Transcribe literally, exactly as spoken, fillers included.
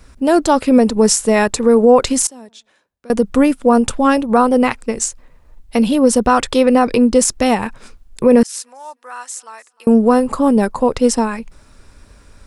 No document was there to reward his search but the brief one twined round the necklace, and he was about giving up in despair when a small brass slide in one corner caught his eye.